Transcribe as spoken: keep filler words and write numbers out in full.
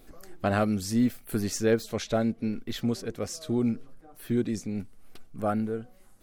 Wann haben Sie für sich selbst verstanden, ich muss etwas tun für diesen Wandel?